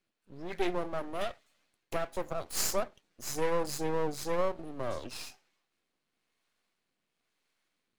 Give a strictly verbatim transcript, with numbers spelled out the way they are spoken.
readez-moi ma main, quatre-vingt-sept zéro zéro zéro l'image.